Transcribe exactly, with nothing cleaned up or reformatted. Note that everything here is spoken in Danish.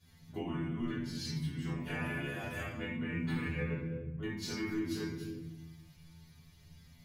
God uddannelsesinstitution. Ja, ja, ja, men, men, men, men, så det er det selv.